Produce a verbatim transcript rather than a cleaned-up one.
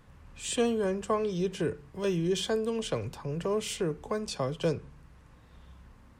轩辕庄遗址位于山东省滕州市官桥镇。